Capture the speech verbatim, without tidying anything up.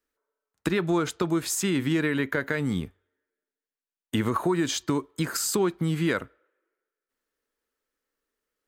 требуя, чтобы все верили, как они. И выходит, что их сотни вер.